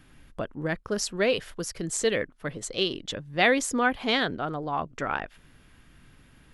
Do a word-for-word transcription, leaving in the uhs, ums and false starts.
But reckless Rafe was considered, for his age, a very smart hand on a log drive.